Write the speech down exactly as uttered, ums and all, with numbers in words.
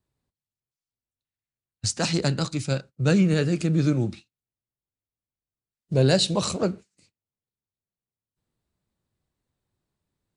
أستحي أن أقف بين يديك بذنوبي. بلاش مخرج